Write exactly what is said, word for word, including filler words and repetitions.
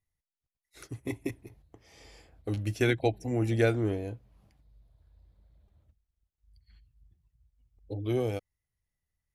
Bir kere koptu mu ucu gelmiyor ya. Oluyor ya.